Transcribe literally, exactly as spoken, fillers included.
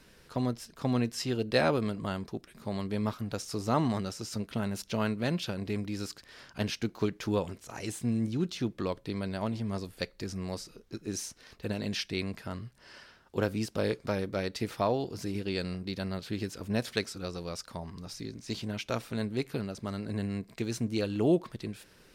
kommuniziere derbe mit meinem Publikum und wir machen das zusammen und das ist so ein kleines Joint Venture, in dem dieses ein Stück Kultur und sei es ein YouTube-Blog, den man ja auch nicht immer so wegdissen muss, ist, der dann entstehen kann. Oder wie es bei, bei, bei T V-Serien, die dann natürlich jetzt auf Netflix oder sowas kommen, dass sie sich in der Staffel entwickeln, dass man in einen gewissen Dialog mit den